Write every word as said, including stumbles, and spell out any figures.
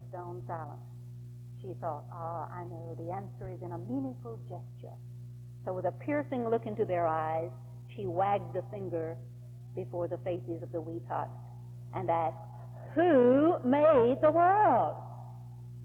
don't tell us. She thought, ah, I know, the answer is in a meaningful gesture. So with a piercing look into their eyes, she wagged the finger before the faces of the wee tots and asked, who made the world?